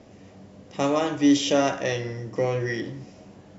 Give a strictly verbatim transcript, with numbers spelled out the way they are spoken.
Pawan Vishal and Gauri